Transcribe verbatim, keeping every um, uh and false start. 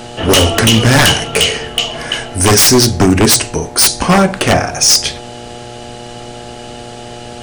Welcome back. This is Buddhist Books Podcast.